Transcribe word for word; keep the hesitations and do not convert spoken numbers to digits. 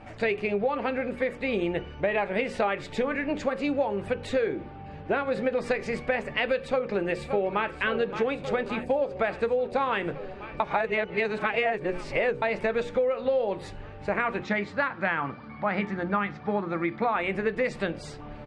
taking one hundred fifteen, made out of his side's two hundred twenty-one for two. That was Middlesex's best ever total in this format and the joint twenty-fourth best of all time. Highest ever score at Lords. So how to chase that down? By hitting the ninth ball of the reply into the distance.